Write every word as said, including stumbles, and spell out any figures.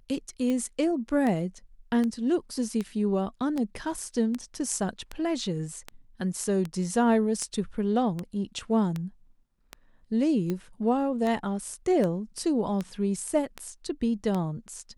It is ill-bred, and looks as if you are unaccustomed to such pleasures, and so desirous to prolong each one. Leave while there are still two or three sets to be danced.